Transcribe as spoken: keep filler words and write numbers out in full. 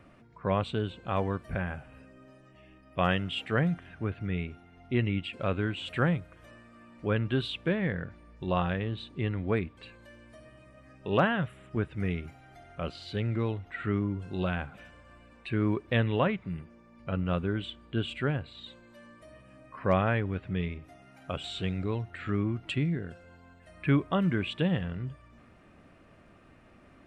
crosses our path. Find strength with me in each other's strength, when despair lies in wait. Laugh with me a single true laugh, to enlighten another's distress. Cry with me a single true tear, to understand